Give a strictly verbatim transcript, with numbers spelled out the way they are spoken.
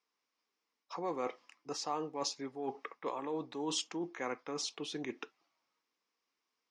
However, the song was revoked to allow those two characters to sing it.